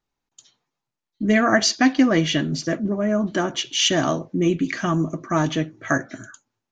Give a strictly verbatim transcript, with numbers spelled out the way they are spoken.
There are speculations that Royal Dutch Shell may become a project partner.